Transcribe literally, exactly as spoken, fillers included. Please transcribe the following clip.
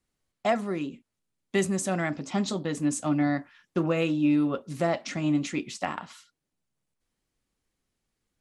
every business owner and potential business owner the way you vet, train, and treat your staff.